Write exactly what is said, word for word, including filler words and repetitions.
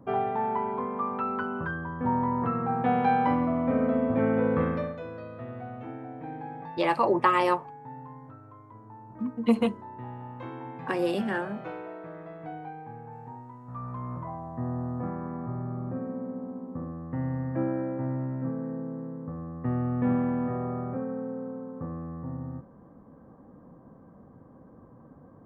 Vậy là có ù tai không? À vậy hả?